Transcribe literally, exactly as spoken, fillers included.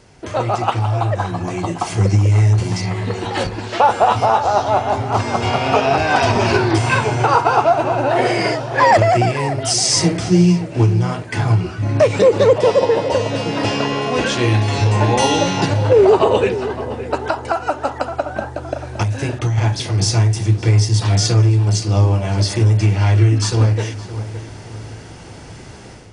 Pray to God I waited for the end. But the end simply would not come. Which end? I think perhaps from a scientific basis my sodium was low and I was feeling dehydrated, so I